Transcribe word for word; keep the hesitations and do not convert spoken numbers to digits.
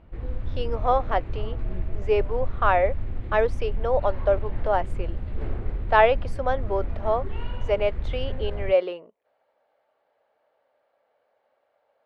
সিংহ, হাতী, জেবু, ষাঁড় আৰু চিহ্নও অন্তৰ্ভুক্ত আছিল। তাৰে কিছুমান বৌদ্ধ, যেনে ট্ৰী ইন ৰেলিং।